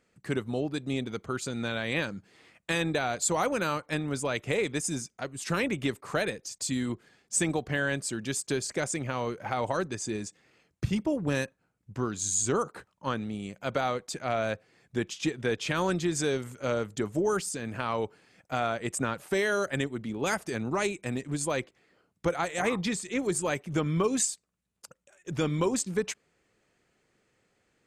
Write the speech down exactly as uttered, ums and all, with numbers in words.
could have molded me into the person that I am. And uh, so I went out and was like, hey, this is, I was trying to give credit to single parents or just discussing how, how hard this is. People went berserk on me about uh, the ch the challenges of, of divorce and how uh, it's not fair and it would be left and right. And it was like, but I, I had just, it was like the most, the most vitriolic